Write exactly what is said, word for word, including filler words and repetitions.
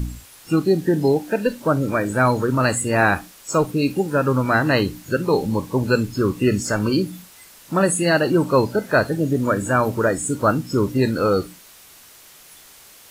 Triều Tiên tuyên bố cắt đứt quan hệ ngoại giao với Malaysia sau khi quốc gia Đông Nam Á này dẫn độ một công dân Triều Tiên sang Mỹ. Malaysia đã yêu cầu tất cả các nhân viên ngoại giao của Đại sứ quán Triều Tiên ở